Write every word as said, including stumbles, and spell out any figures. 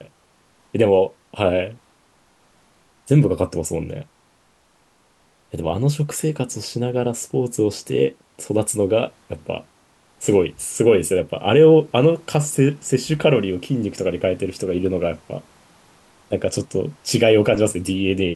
でも、はい。全部かかってますもんね。え、でもあの食生活をしながらスポーツをして育つのが、やっぱ、すごい、すごいですよ。やっぱ、あれを、あの活性、摂取カロリーを筋肉とかに変えてる人がいるのが、やっぱ、なんかちょっと違いを感じますね、ディーエヌエー